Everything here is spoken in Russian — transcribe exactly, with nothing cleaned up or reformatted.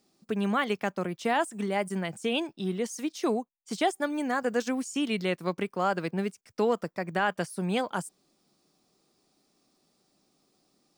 понимали, который час, глядя на тень или свечу. Сейчас нам не надо даже усилий для этого прикладывать, но ведь кто-то когда-то сумел остановить